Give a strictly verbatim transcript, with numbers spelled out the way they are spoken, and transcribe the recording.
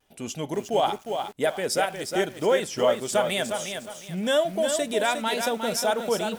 no grupo A, e apesar de ter dois jogos a menos, não conseguirá mais alcançar o Corinthians.